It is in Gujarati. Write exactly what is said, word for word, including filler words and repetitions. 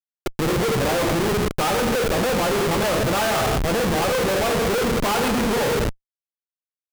કારણ કે તમે મારી સામે અથડાયા અને મારો મોબાઈલ ફોન પાડી દીધો.